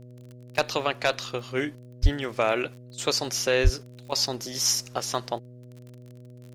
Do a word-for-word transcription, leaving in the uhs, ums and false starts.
quatre-vingt-quatre rue Guigneval, soixante-seize, trois cent dix à Saint-André